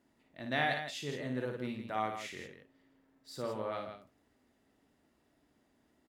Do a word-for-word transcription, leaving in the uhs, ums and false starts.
And that shit ended up being dog shit. So, uh,